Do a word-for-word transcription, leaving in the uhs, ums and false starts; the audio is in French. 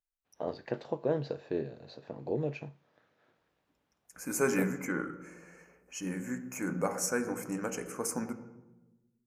Ah, c'est quatre trois quand même, ça fait, ça fait un gros match, hein. C'est ça, j'ai vu que j'ai vu que le Barça, ils ont fini le match avec soixante-deux